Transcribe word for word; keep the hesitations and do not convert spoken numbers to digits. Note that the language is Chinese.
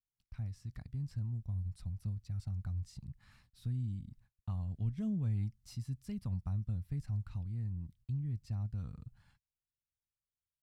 它也是改编成木管重奏加上钢琴，所以呃，我认为其实这种版本非常考验音乐家的